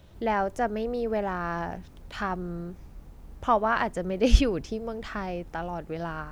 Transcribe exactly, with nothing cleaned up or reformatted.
แล้วจะไม่มีเวลาทำเพราะว่าอาจจะไม่ได้อยู่ที่เมืองไทยตลอดเวลา